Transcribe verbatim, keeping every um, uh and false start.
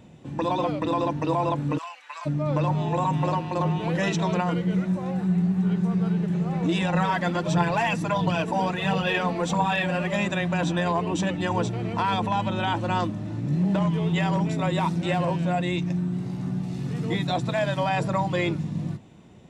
Kees komt eraan. Hier raken dat we zijn laatste ronde voor Jelle Jong. We zwaaien even naar de cateringpersoneel. Gaan we zitten jongens. Aangeflapperd erachteraan. Dan Jelle Hoekstra. Ja, Jelle Hoekstra die gaat als trainer de laatste ronde in.